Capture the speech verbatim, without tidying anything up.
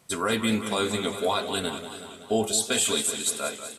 Arabian clothing of white linen, bought especially for this day.